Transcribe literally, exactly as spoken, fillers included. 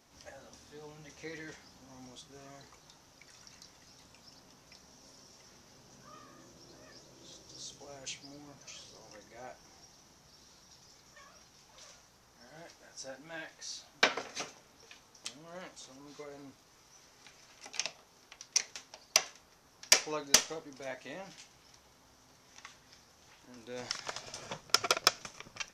Has a fuel indicator. We're almost there. Just a splash more. That's all I got. Alright, that's at max. Alright, so let me go ahead and plug this puppy back in. And uh,